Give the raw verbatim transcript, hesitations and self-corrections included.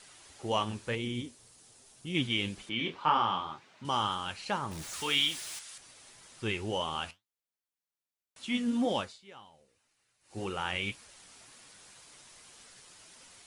广悲，欲饮琵琶马上催。醉卧君莫笑，古来